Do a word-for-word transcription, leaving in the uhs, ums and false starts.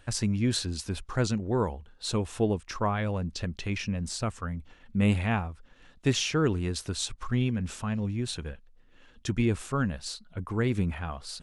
passing uses this present world, so full of trial and temptation and suffering, may have, this surely is the supreme and final use of it, to be a furnace, a graving house,